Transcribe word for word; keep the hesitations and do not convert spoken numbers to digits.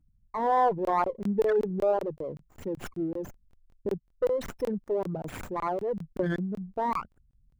All right, and very laudable, said Squeals. But first and foremost, Slider, burn the box.